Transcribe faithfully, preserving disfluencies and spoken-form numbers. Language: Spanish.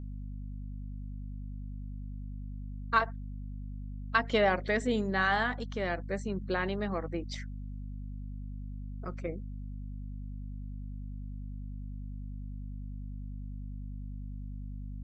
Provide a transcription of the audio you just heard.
A, a quedarte sin nada y quedarte sin plan y mejor dicho. Ok.